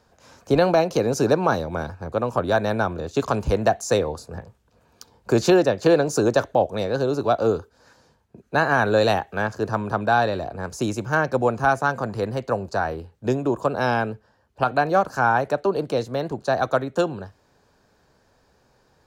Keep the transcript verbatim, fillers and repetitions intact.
ทีนั่งแบงค์เขียนหนังสือเล่มใหม่ออกมาก็ต้องขออนุญาตแนะนำเลยชื่อ Content That Sells นะคือชื่อจากชื่อหนังสือจากปกเนี่ยก็คือรู้สึกว่าเออน่าอ่านเลยแหละนะคือทำทำได้เลยแหละนะครับสี่สิบห้ากระบวนท่าสร้างคอนเทนต์ให้ตรงใจดึงดูดคนอ่านผลักดันยอดขายกระตุ้น engagement ถูกใจอัลกอริทึมนะ